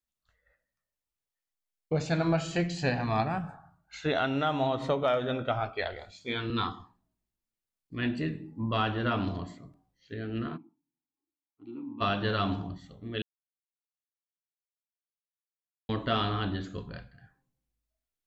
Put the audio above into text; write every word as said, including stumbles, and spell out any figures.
Question number six है हमारा, श्री अन्ना महोत्सव का आयोजन कहाँ किया गया? श्री अन्ना मेन चीज बाजरा महोत्सव, श्री अन्ना मतलब बाजरा महोत्सव, मोटा अनाज जिसको कहते हैं।